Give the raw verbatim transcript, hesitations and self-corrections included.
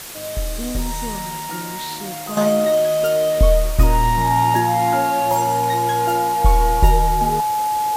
应作如是观。